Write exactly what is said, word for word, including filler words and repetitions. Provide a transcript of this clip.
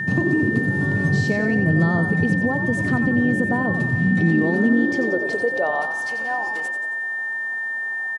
Sharing the love is what this company is about, and you only need to look to the dogs to know this.